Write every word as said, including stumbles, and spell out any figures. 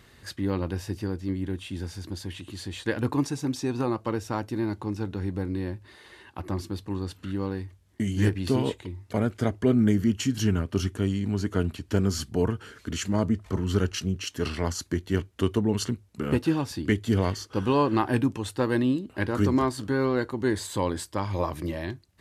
Zpíval na desetiletým výročí, zase jsme se všichni sešli a dokonce jsem si je vzal na padesátiny na koncert do Hibernie a tam jsme spolu zaspívali dvě písničky. Je to, pane Traple, největší dřina, to říkají muzikanti, ten sbor, když má být průzračný čtyřhlas, pěti, to, to bylo, myslím, pětihlasí. Pětihlas. To bylo na Edu postavený, Eda Quint. Thomas byl jakoby solista hlavně,